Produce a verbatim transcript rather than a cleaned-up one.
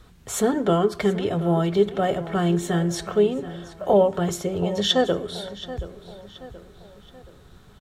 Sunburns can be avoided by applying sunscreen or by staying in the shadows.